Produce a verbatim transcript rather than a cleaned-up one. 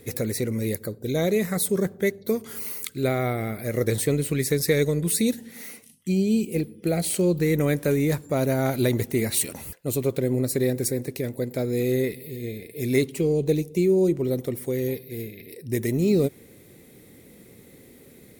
Establecieron medidas cautelares a su respecto, la retención de su licencia de conducir y el plazo de noventa días para la investigación. Nosotros tenemos una serie de antecedentes que dan cuenta de eh, el hecho delictivo y por lo tanto él fue eh, detenido.